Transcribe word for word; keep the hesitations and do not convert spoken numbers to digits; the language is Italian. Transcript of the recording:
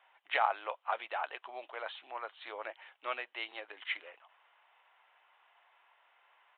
giallo a Vidal, e comunque la simulazione non è degna del cileno.